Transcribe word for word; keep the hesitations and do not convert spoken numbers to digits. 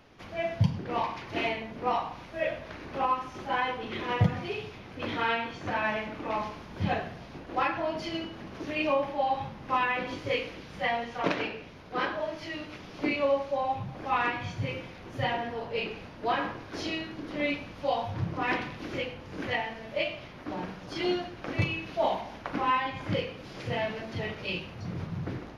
Flip, rock, and rock. Flip, cross, side, behind, ready? Behind, side, cross, turn. One hold two, three hold four, five, six, seven, stop eight. One hold two, three hold four, five, six, seven, hold eight. One, two, three, four, five, six, seven, eight. One, two, three, four, five, six, seven, turn eight.